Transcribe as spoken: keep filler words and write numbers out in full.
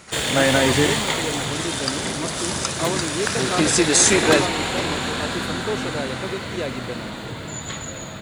You can see the street red.